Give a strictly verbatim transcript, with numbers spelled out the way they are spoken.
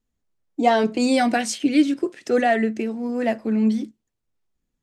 Il y a un pays en particulier, du coup, plutôt là, le Pérou, la Colombie.